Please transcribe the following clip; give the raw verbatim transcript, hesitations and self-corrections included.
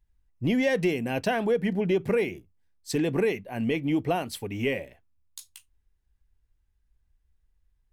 New Year Day na time where people dey pray, celebrate and make new plans for the year.